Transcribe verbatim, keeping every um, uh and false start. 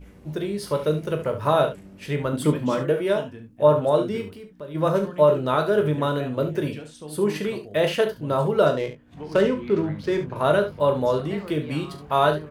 मंत्री स्वतंत्र प्रभार श्री मनसुख मांडविया और मालदीव की परिवहन और नागर विमानन मंत्री सुश्री ऐशथ नाहुला ने संयुक्त रूप से भारत और मालदीव के बीच आज